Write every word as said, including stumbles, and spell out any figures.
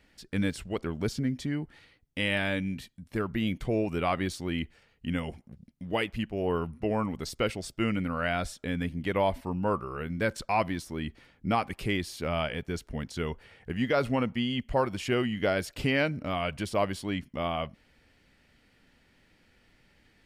and it's what they're listening to. And they're being told that obviously, you know, white people are born with a special spoon in their ass and they can get off for murder. And that's obviously not the case uh, at this point. So if you guys want to be part of the show, you guys can. Uh, just obviously... Uh,